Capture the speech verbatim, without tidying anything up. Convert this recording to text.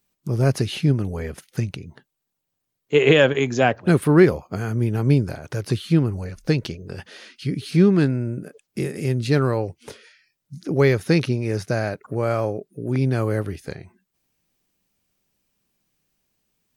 Well, that's a human way of thinking. Yeah, exactly. No, for real. I mean, I mean that. That's a human way of thinking. The human, in general, the way of thinking is that, well, we know everything.